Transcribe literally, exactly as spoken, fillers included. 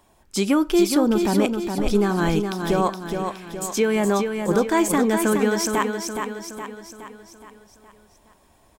事業継承のため沖縄へ帰郷。父親の小戸海さんが創業した